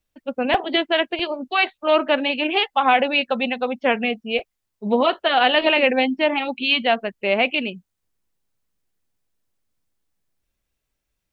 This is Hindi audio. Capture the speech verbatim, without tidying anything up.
पसंद है। मुझे ऐसा लगता है कि उनको एक्सप्लोर करने के लिए पहाड़ भी कभी ना कभी चढ़ने चाहिए। बहुत अलग अलग एडवेंचर हैं वो किए जा सकते हैं, है कि नहीं।